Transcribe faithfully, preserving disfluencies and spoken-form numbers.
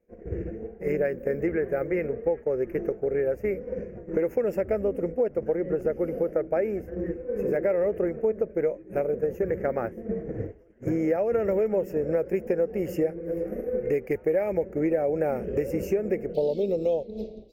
Era entendible también un poco de que esto ocurriera así, pero fueron sacando otro impuesto. Por ejemplo, se sacó el impuesto al país, se sacaron otros impuestos, pero las retenciones jamás. Y ahora nos vemos en una triste noticia de que esperábamos que hubiera una decisión de que por lo menos no